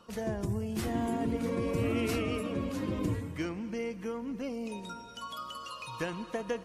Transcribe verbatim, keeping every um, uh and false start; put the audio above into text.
ಗೊಂಬೆ ಗೊಂಬೆ ದಂತದ